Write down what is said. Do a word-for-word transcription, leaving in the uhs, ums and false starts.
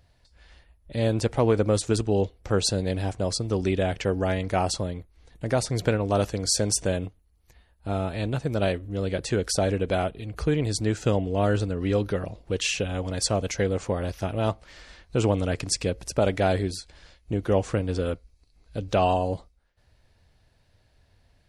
And probably the most visible person in Half Nelson, the lead actor, Ryan Gosling. Now, Gosling's been in a lot of things since then, uh, and nothing that I really got too excited about, including his new film, Lars and the Real Girl, which uh, when I saw the trailer for it, I thought, well, there's one that I can skip. It's about a guy whose new girlfriend is a, a doll.